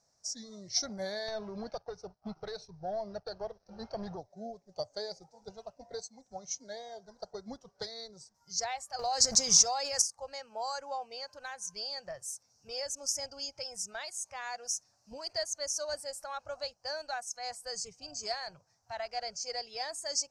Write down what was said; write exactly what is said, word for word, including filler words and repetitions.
Sim, chinelo, muita coisa com preço bom, né? Porque agora tem muito amigo oculto, muita festa, tudo já tá com preço muito bom. Em chinelo, muita coisa, muito tênis. Já esta loja de joias comemora o aumento nas vendas. Mesmo sendo itens mais caros, muitas pessoas estão aproveitando as festas de fim de ano para garantir alianças de